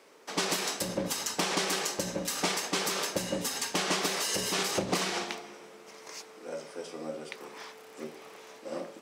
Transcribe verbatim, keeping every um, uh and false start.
That's the first one I just put. No?